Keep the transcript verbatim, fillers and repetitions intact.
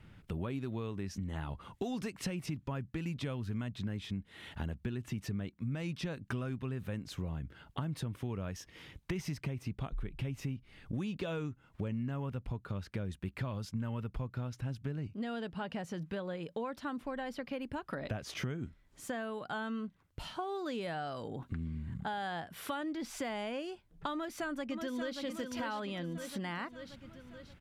The way the world is now, all dictated by Billy Joel's imagination and ability to make major global events rhyme. I'm Tom Fordyce. This is Katie Puckrick. Katie, we go where no other podcast goes because no other podcast has Billy. No other podcast has Billy or Tom Fordyce or Katie Puckrick. That's true. So, um, polio. Mm. Uh, fun to say. Almost sounds like a Almost delicious like a Italian delicious, snack. Delicious, delicious, delicious.